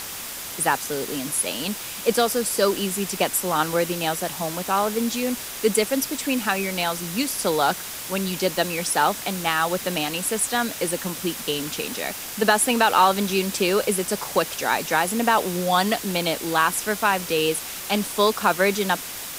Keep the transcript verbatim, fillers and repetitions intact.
is absolutely insane. It's also so easy to get salon-worthy nails at home with Olive and June. The difference between how your nails used to look when you did them yourself and now with the Mani system is a complete game changer. The best thing about Olive and June too is it's a quick dry. Dries in about one minute, lasts for five days, and full coverage in up